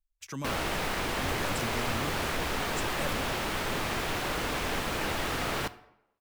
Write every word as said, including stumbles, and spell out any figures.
extra money.